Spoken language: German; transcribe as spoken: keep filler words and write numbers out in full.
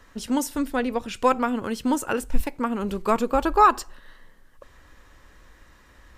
Ich muss fünfmal die Woche Sport machen und ich muss alles perfekt machen und oh Gott, oh Gott, oh Gott.